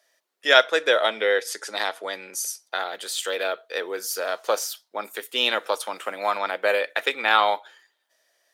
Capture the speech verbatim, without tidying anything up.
Yeah, I played their under six and a half wins, uh, just straight up. It was uh, plus one fifteen or plus one twenty one when I bet it. I think now